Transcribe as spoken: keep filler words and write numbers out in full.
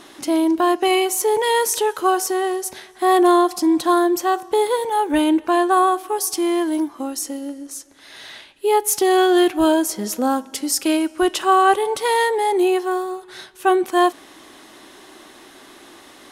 Ta'en by basin estercourses, and oftentimes hath been arraigned by law for stealing horses. Yet still it was his luck to scape, which hardened him in evil from theft.